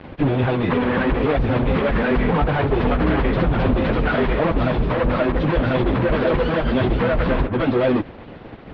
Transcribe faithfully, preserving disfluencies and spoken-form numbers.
Ini highway, luas highway, mata highway, setengah highway, orang highway, sebelah highway, depan highway, depan highway.